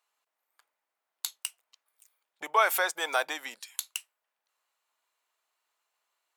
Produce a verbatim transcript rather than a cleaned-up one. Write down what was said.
The boy first name na David.